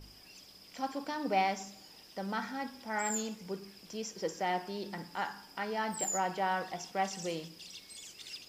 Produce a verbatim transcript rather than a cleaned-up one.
Choa Chu Kang West, the Mahaprajna Buddhist Society and Ayer Rajah Expressway.